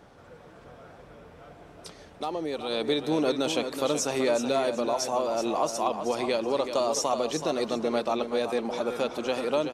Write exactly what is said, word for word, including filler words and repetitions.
نعم أمير، بدون أدنى شك فرنسا هي اللاعب الأصعب وهي الورقة الصعبة جدا أيضا بما يتعلق بهذه المحادثات تجاه إيران.